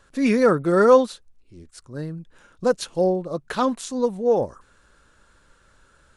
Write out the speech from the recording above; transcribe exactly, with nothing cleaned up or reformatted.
"See here, girls," he exclaimed, "let's hold a council of war."